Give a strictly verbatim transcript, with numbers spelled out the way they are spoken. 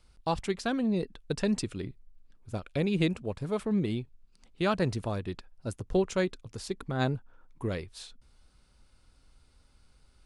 After examining it attentively, without any hint whatever from me, he identified it as the portrait of the sick man, Graves.